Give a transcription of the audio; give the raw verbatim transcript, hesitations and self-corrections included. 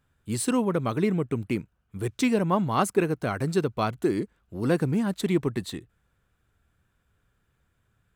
இஸ்ரோவோட மகளிர் மட்டும் டீம் வெற்றிகரமா மார்ஸ் கிரகத்த அடைஞ்சத பார்த்து உலகமே ஆச்சரியப்பட்டுச்சு.